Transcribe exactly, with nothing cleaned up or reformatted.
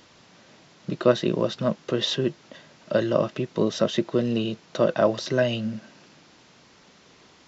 Because it was not pursued, a lot of people subsequently thought I was lying.